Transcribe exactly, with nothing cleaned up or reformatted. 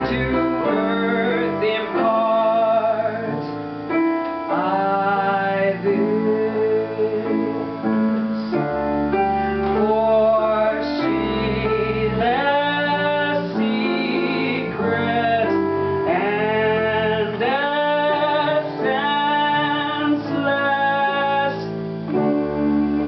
to earth impart I this, for she left secrets and death senseless.